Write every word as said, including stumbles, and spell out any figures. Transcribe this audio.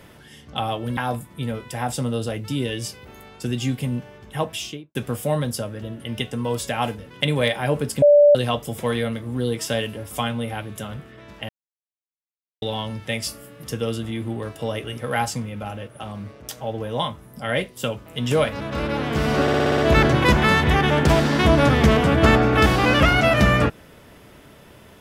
uh, when you have, you know, to have some of those ideas so that you can help shape the performance of it and, and get the most out of it. Anyway, I hope it's going to be really helpful for you. I'm really excited to finally have it done. And along, thanks to those of you who were politely harassing me about it um, all the way along. All right, so enjoy.